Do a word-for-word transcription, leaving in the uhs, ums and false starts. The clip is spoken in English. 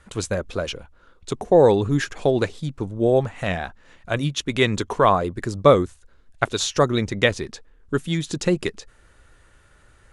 It was their pleasure to quarrel who should hold a heap of warm hair, and each begin to cry because both, after struggling to get it, refused to take it.